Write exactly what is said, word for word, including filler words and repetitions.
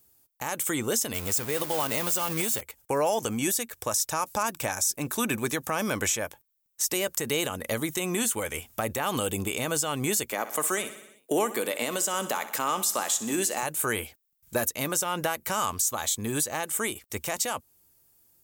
Ad-free listening is available on Amazon Music for all the music plus top podcasts included with your Prime membership. Stay up to date on everything newsworthy by downloading the Amazon Music app for free or go to amazon.com slash news ad free. That's amazon.com slash news ad free to catch up.